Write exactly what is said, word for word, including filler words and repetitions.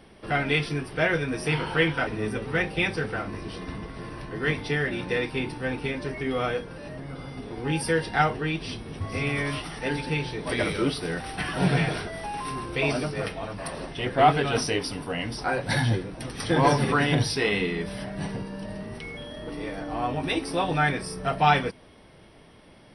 Foundation that's better than the Save a Frame Foundation is the Prevent Cancer Foundation, a great charity dedicated to preventing cancer through uh, research, outreach, and education. I got a boost there. Oh man, phase is it. Jay Profit just saved some frames. I, twelve frame save. Yeah. Uh, what makes level nine is uh, five is